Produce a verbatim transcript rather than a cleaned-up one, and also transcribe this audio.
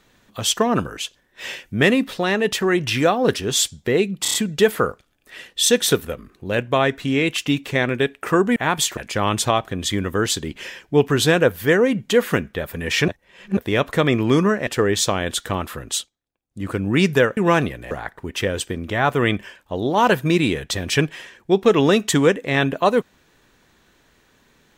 astronomers. Many planetary geologists begged to differ. Six of them, led by P H D candidate Kirby Abstract at Johns Hopkins University, will present a very different definition at the upcoming Lunar Planetary Science Conference. You can read their Runyon abstract, which has been gathering a lot of media attention. We'll put a link to it and other